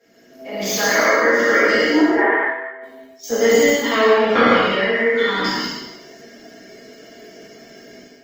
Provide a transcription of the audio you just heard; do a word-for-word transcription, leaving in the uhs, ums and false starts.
and start over for eight more. So this is how you